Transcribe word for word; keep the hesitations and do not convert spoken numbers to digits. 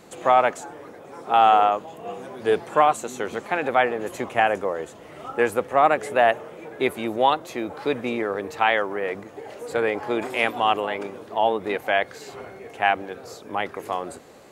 Products, uh, the processors are kind of divided into two categories. There's the products that, if you want to, could be your entire rig. So they include amp modeling, all of the effects, cabinets, microphones.